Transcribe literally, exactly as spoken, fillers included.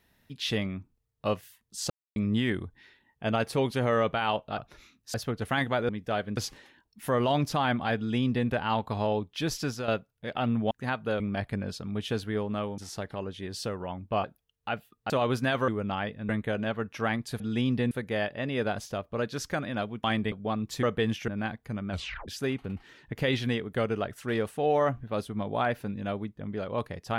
teaching of something new. And I talked to her about, uh, I spoke to Frank about that. Let me dive into this. For a long time, I leaned into alcohol just as a unwanted have the mechanism, which, as we all know, the psychology is so wrong. But I've so I was never a night and drinker, never drank to leaned in, forget any of that stuff. But I just kind of, you know, would find it one, two, a binge drink, and that kind of messed with sleep. And occasionally it would go to like three or four if I was with my wife, and you know, we'd then be like, well, okay, time.